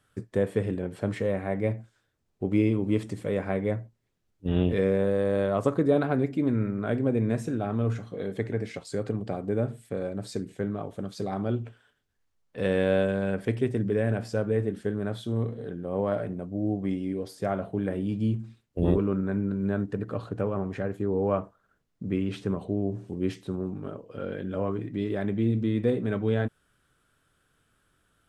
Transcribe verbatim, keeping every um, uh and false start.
التافه اللي ما بيفهمش اي حاجه، وبي وبيفتي في اي حاجه. امم. آه، اعتقد يعني حنيكي من اجمد الناس اللي عملوا شخ... فكره الشخصيات المتعدده في نفس الفيلم او في نفس العمل. آه، فكره البدايه نفسها، بدايه الفيلم نفسه، اللي هو ان ابوه بيوصيه على اخوه اللي هيجي، امم. ويقول له ان ان انت ليك اخ توأم ومش عارف ايه، وهو بيشتم اخوه وبيشتم، آه، اللي هو بي... بي- يعني بي... بيضايق من ابوه يعني.